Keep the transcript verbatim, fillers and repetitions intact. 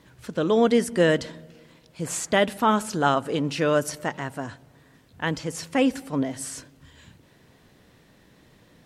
For the Lord is good, his steadfast love endures forever, and his faithfulness